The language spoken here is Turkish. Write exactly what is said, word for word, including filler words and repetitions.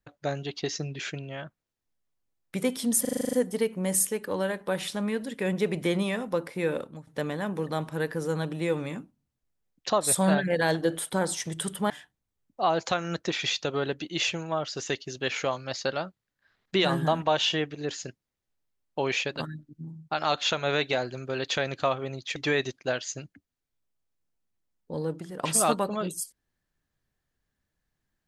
Bence kesin düşün ya. Bir de kimse direkt meslek olarak başlamıyordur ki, önce bir deniyor, bakıyor muhtemelen buradan para kazanabiliyor muyum? Tabii Sonra yani herhalde tutarsın, çünkü tutma. alternatif işte böyle bir işin varsa sekiz beş şu an mesela bir Hı hı. yandan başlayabilirsin o işe de. Aynen. Hani akşam eve geldim böyle çayını kahveni içip video editlersin. Olabilir. Şimdi Aslında bak aklıma mes-